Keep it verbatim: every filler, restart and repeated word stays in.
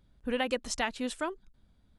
Who did I get the statues from?